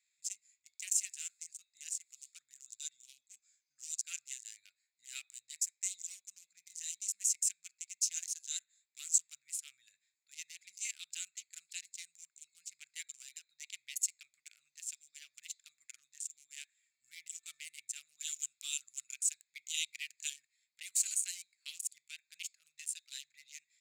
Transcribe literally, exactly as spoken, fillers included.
इक्यासी हजार तीन सौ तिरासी पदों पर बेरोजगार युवाओं को रोजगार दिया जाएगा। ये आप देख सकते हैं, युवाओं को नौकरी दी जाएगी। इसमें शिक्षक भर्ती के छियालीस हजार पाँच सौ पद भी शामिल है। तो ये देख लीजिए। अब जानते हैं कर्मचारी चयन बोर्ड कौन कौन सी भर्तियां करवाएगा। तो देखिए, बेसिक कंप्यूटर अनुदेशक हो गया, वरिष्ठ कंप्यूटर अनुदेशक हो गया, वीडियो का मेन एग्जाम हो गया, वनपाल, वन रक्षक, पीटीआई ग्रेड थर्ड, प्रयोगशाला सहायक, हाउस कीपर, कनिष्ठ अनुदेशक, लाइब्रेरियन,